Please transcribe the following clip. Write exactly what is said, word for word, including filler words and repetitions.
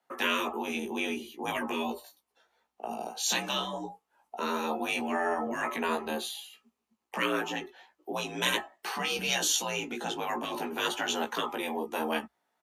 out. We we we were both uh, single. Uh, we were working on this project. We met previously because we were both investors in a company that went